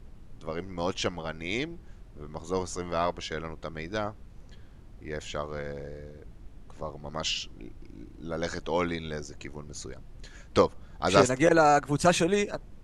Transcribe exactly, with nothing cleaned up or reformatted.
דברים מאוד שמרניים, ובמחזור עשרים וארבע שיהיה לנו את המידע, יהיה אפשר uh, כבר ממש ללכת all in לאיזה כיוון מסוים. טוב, אז... כשנגיע לקבוצה שלי,